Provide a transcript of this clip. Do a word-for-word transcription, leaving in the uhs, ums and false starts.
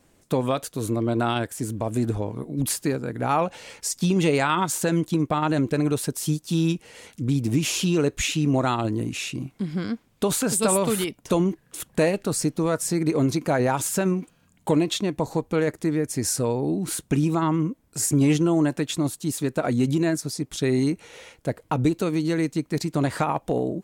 to znamená, jak si zbavit ho úcty a tak dál, s tím, že já jsem tím pádem ten, kdo se cítí být vyšší, lepší, morálnější. Mm-hmm. To se stalo v, tom, v této situaci, kdy on říká, já jsem konečně pochopil, jak ty věci jsou, splývám s něžnou netečností světa a jediné, co si přeji, tak aby to viděli ti, kteří to nechápou,